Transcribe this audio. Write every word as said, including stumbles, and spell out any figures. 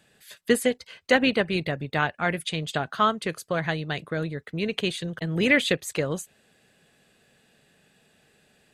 Visit w w w dot art of change dot com to explore how you might grow your communication and leadership skills.